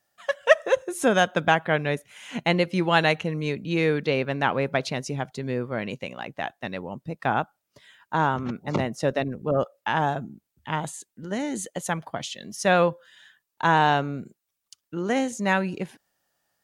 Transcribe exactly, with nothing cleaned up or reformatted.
so that the background noise. And if you want, I can mute you, Dave. And that way, if by chance you have to move or anything like that, then it won't pick up. Um, and then, so then we'll um, ask Liz some questions. So um, Liz, now if